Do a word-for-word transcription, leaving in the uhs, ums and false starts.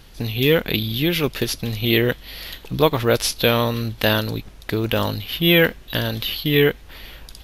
here, a usual piston here, a block of redstone, then we go down here and here,